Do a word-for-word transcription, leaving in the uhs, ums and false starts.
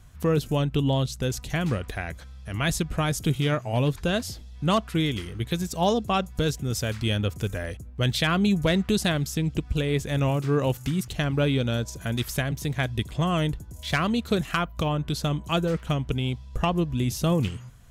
first one to launch this camera tech. Am I surprised to hear all of this? Not really, because it's all about business at the end of the day. When Xiaomi went to Samsung to place an order of these camera units, and if Samsung had declined, Xiaomi could have gone to some other company, probably Sony.